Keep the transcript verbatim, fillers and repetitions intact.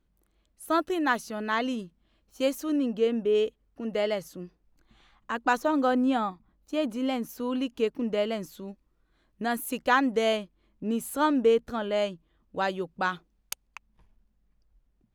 Centre national fiesu ningembe kundelesu akpasongoniyo fiedilensu likekundelensu nansikande nisombe trolei wayokpa.